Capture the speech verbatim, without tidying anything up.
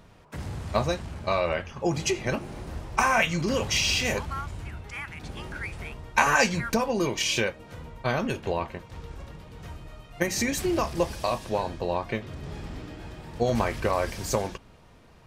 Nothing? Alright. Oh, did you hit him? Ah, you little shit! Ah, you double little shit! Alright, I'm just blocking. Can I seriously not look up while I'm blocking? Oh my god, can someone...